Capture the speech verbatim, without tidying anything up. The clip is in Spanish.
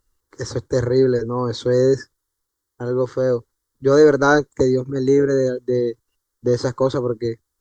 Eso es terrible, no, eso es algo feo. Yo de verdad que Dios me libre de, de, de esas cosas porque